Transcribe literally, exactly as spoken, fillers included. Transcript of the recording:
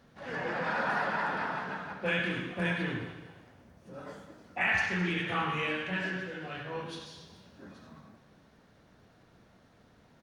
Thank you, thank you for asking me to come here. Thank you for my hosts.